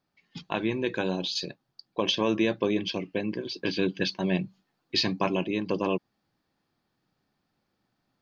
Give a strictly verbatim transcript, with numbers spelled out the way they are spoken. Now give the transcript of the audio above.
Havien de casar-se, qualsevol dia podien sorprendre'ls els del testament, i se'n parlarien tota l'Albufera.